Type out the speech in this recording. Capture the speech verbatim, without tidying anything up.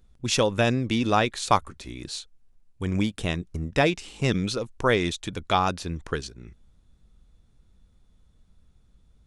We shall then be like Socrates, when we can indite hymns of praise to the gods in prison.